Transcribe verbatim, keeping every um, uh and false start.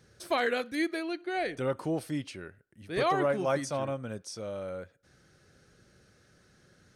It's fired up, dude. They look great. They're a cool feature. You they put the right lights feature. on them, and it's uh,